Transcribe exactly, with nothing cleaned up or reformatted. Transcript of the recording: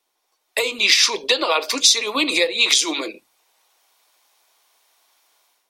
Ayen icudden ɣer tuttriwin gar yigzumen.